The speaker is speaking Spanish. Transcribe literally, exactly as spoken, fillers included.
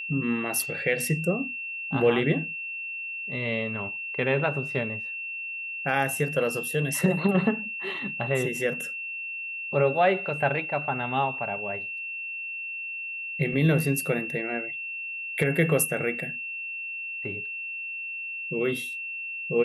más su ejército. Ajá. Bolivia. Eh, no. ¿Querés las opciones? Ah, cierto, las opciones, ¿eh? Sí, Vale. cierto. Uruguay, Costa Rica, Panamá o Paraguay. En mil novecientos cuarenta y nueve. Creo que Costa Rica. Sí. Uy. Uy.